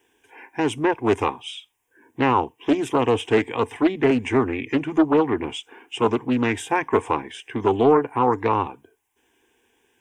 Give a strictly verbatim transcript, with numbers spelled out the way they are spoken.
has met with us. Now, please let us take a three-day journey into the wilderness, so that we may sacrifice to the Lord our God."